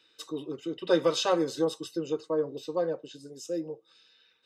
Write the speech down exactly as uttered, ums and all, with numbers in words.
tutaj w Warszawie w związku z tym, że trwają głosowania, posiedzenie Sejmu,